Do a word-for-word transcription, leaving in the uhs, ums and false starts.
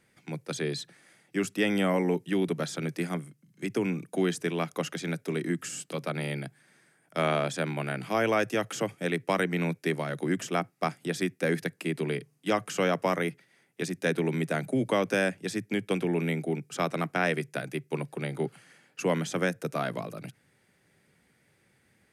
Mutta siis just jengi on ollut YouTubessa nyt ihan vitun kuistilla, koska sinne tuli yksi tota niin, öö, semmonen highlight-jakso, eli pari minuuttia vaan joku yksi läppä. Ja sitten yhtäkkiä tuli jaksoja pari, ja sitten ei tullut mitään kuukauteen. Ja sitten nyt on tullut niin kuin saatana päivittäin tippunut, kun niin kuin Suomessa vettä taivaalta nyt.